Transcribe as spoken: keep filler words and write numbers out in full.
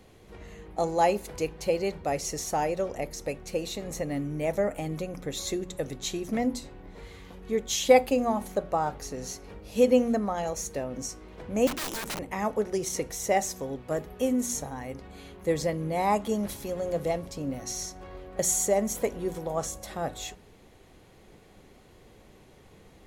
A life dictated by societal expectations and a never-ending pursuit of achievement? You're checking off the boxes, hitting the milestones, maybe even outwardly successful, but inside there's a nagging feeling of emptiness, a sense that you've lost touch.